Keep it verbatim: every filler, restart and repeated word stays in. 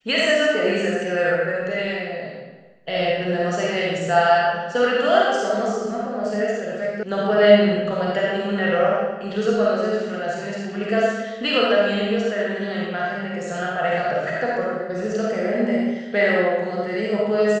Y es eso que dices, que de repente eh, tendemos a idealizar, sobre todo a los famosos, ¿no? Como seres perfectos, no pueden cometer ningún error, incluso cuando hacen sus relaciones públicas. Digo, también ellos te venden la imagen de que son la pareja perfecta, porque pues es lo que vende, pero como te digo, puedes